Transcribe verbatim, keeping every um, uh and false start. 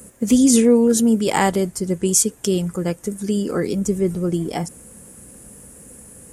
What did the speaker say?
These rules may be added to the basic game collectively or individually as